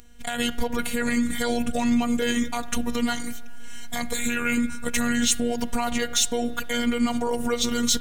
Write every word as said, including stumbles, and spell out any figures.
At a public hearing held on Monday, October the ninth, at the hearing, attorneys for the project spoke and a number of residents